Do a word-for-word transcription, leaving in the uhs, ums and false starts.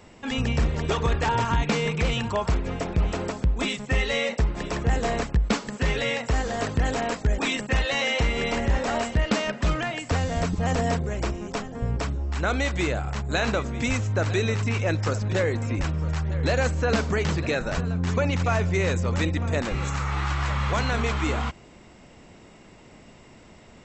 Mingi, Yogota hage gain cup. We sell it, sell it, sell it, celebrate. We sell it, celebrate, celebrate. Namibia, land of peace, stability, and prosperity. Let us celebrate together. twenty-five years of independence. One Namibia.